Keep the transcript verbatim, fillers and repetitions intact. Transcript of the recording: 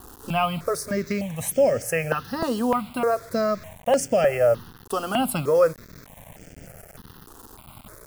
now impersonating the store, saying that, hey, you weren't there at uh, Best Buy uh, twenty minutes ago, and